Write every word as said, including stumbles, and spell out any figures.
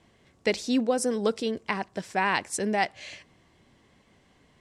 that he wasn't looking at the facts, and that